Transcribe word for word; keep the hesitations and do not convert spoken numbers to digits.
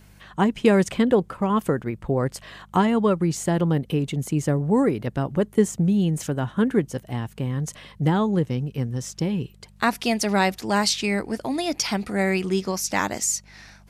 I P R's Kendall Crawford reports Iowa resettlement agencies are worried about what this means for the hundreds of Afghans now living in the state. Afghans arrived last year with only a temporary legal status.